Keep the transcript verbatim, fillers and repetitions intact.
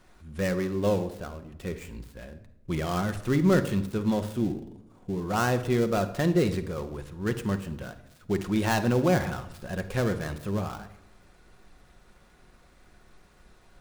Very low salutation said, "We are three merchants of Mosul, who arrived here about ten days ago with rich merchandise, which we have in a warehouse at a caravanserai."